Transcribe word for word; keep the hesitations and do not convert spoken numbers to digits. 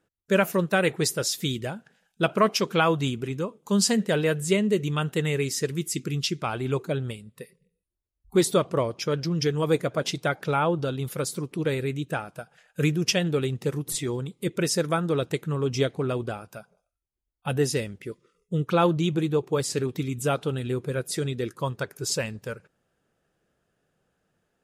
Per affrontare questa sfida, l'approccio cloud ibrido consente alle aziende di mantenere i servizi principali localmente. Questo approccio aggiunge nuove capacità cloud all'infrastruttura ereditata, riducendo le interruzioni e preservando la tecnologia collaudata. Ad esempio, un cloud ibrido può essere utilizzato nelle operazioni del contact center,